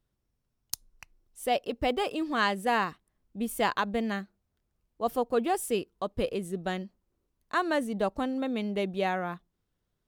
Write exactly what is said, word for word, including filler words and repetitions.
Sɛ ipɛdɛ ihu adze a, bisa Abena. Wɔfa kwadwo se ɔpɛ edziban. Amma dzi dɔkon memenda biara.